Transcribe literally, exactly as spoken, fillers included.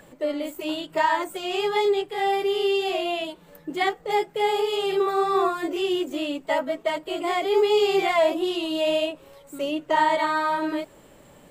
तुलसी का सेवन करिए, जब तक कहे मोदी जी तब तक घर में रहिए। सीताराम